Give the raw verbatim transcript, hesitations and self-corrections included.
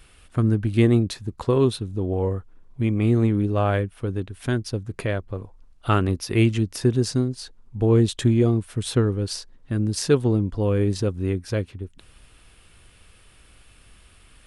From the beginning to the close of the war, we mainly relied for the defense of the capital on its aged citizens, boys too young for service, and the civil employees of the executive.